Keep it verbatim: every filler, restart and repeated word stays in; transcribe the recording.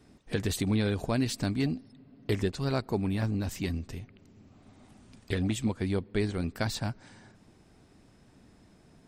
El testimonio de Juan es también el de toda la comunidad naciente, el mismo que dio Pedro en casa